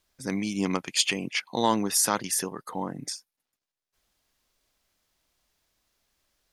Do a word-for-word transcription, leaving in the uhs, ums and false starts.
as a medium of exchange, along with Saudi silver coins.